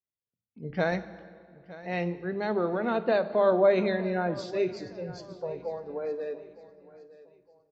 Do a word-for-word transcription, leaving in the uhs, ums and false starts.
Okay? And remember, we're not that far away here in the United States if things keep on going the way that